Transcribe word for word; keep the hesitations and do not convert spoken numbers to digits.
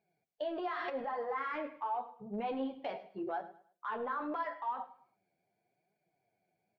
India is a land of many festivals. A number of